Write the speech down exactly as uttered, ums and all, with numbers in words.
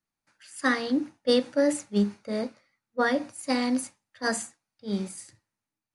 Signed papers with the White Sands trustees.